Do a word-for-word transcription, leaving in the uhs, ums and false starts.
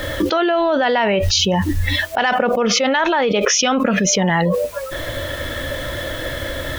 Odontólogo Dalla Vecchia, para proporcionar la dirección profesional.